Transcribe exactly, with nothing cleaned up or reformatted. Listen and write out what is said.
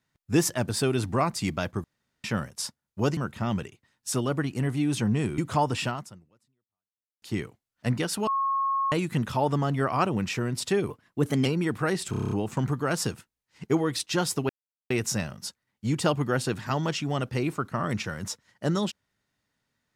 This episode is brought to you by Progressive Insurance. Whether you're comedy, celebrity interviews, or news, you call the shots on what's in your queue. And guess what? Now you can call them on your auto insurance too with the Name Your Price tool from Progressive. It works just the way it sounds. You tell Progressive how much you want to pay for car insurance, and they'll